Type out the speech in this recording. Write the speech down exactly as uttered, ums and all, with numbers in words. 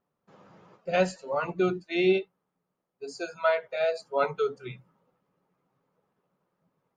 Test one, two, three. This is my test one, two, three.